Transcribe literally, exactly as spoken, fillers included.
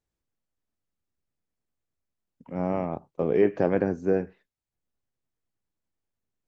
اه، طب ايه بتعملها ازاي؟